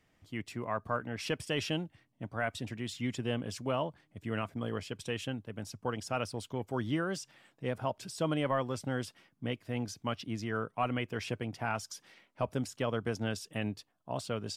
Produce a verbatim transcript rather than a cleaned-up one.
you to our partner ShipStation and perhaps introduce you to them as well. If you are not familiar with ShipStation, they've been supporting Side Hustle School for years. They have helped so many of our listeners make things much easier, automate their shipping tasks, help them scale their business, and also this